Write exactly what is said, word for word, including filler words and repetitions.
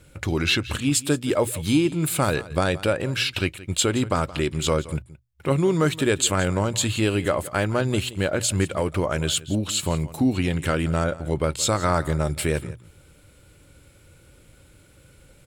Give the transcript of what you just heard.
Katholische Priester, die auf jeden Fall weiter im strikten Zölibat leben sollten. Doch nun möchte der zweiundneunzigjährige auf einmal nicht mehr als Mitautor eines Buchs von Kurienkardinal Robert Sarrat genannt werden.